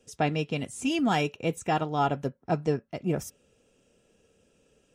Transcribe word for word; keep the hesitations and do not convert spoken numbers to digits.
by making it seem like it's got a lot of the, of the, you know,